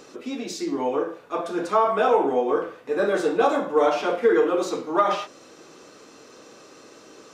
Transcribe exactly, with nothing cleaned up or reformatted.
the P V C roller up to the top metal roller, and then there's another brush up here. You'll notice a brush